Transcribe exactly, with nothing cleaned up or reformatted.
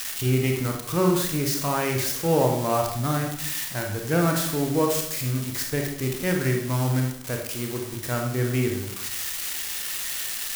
He did not close his eyes all last night, and the guards who watched him expected every moment that he would become delirious.